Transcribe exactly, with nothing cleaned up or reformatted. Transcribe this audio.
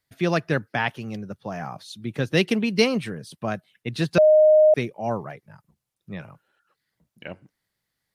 feel like they're backing into the playoffs because they can be dangerous, but it just doesn't they are right now, you know. Yeah.